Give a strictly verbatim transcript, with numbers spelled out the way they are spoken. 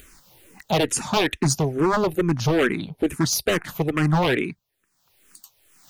At its heart is the rule of the majority with respect for the minority.